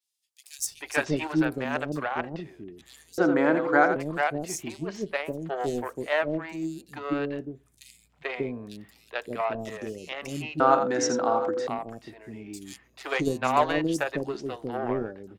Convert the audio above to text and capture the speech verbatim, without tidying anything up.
Because he was a man of gratitude. He was a man of gratitude. He was thankful for every good thing that God did. And he did not miss an opportunity to acknowledge that it was the Lord